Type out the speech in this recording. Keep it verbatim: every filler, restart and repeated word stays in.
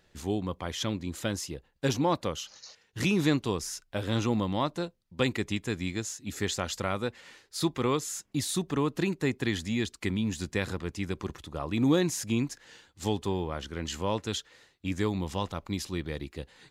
Levou uma paixão de infância, as motos. Reinventou-se, arranjou uma mota, bem catita, diga-se, e fez-se à estrada, superou-se e superou trinta e três dias de caminhos de terra batida por Portugal. E no ano seguinte voltou às grandes voltas e deu uma volta à Península Ibérica.